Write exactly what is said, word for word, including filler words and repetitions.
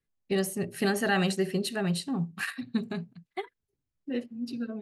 Financi- Financeiramente, definitivamente não. Definitivamente.